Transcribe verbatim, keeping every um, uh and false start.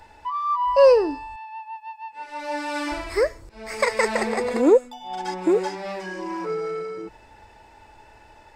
Hmm. Huh? Hmm? Hmm?